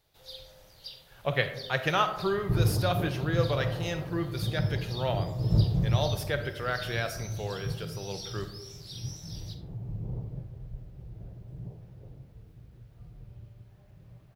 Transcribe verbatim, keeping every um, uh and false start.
Okay, I cannot prove this stuff is real, but I can prove the skeptics wrong. And all the skeptics are actually asking for is just a little proof.